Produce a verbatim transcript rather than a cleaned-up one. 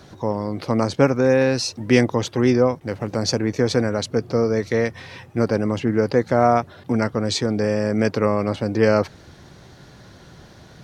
con zonas verdes, bien construido. Le faltan servicios en el aspecto de que no tenemos biblioteca, una conexión de metro nos vendría